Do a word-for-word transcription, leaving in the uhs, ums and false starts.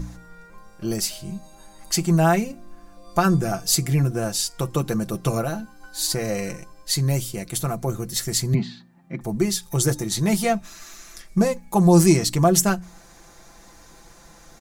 λέσχη, ξεκινάει πάντα συγκρίνοντας το τότε με το τώρα, σε συνέχεια και στον απόϊχο της χθεσινής εκπομπής, ως δεύτερη συνέχεια, με κωμωδίες και μάλιστα